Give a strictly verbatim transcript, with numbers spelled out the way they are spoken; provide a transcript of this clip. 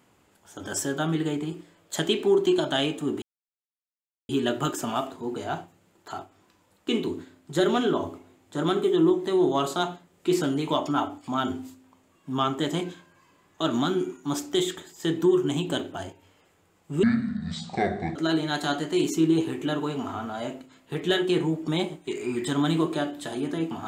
सदस्यता मिल गई थी। क्षतिपूर्ति का दायित्व भी लगभग समाप्त हो गया था। किंतु जर्मन लोग जर्मन के जो लोग थे वो वार्सा की संधि को अपना अपमान मानते थे और मन मस्तिष्क से दूर नहीं कर पाए। वे इसका बदला लेना चाहते थे, इसीलिए हिटलर को एक महानायक हिटलर के रूप में जर्मनी को क्या चाहिए था, एक महान